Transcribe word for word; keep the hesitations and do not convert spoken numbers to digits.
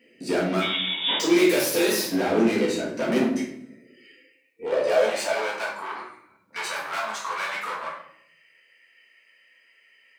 llama... Únicas tres. La única, exactamente. La llave Elizabeth Betancourt, desarrollamos con él y con